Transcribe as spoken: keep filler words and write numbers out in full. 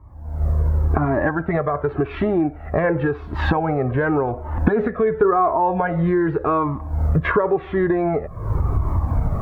uh, everything about this machine and just sewing in general. Basically, throughout all my years of troubleshooting